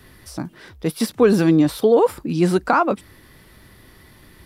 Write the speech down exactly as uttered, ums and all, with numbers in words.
То есть использование слов, языка вообще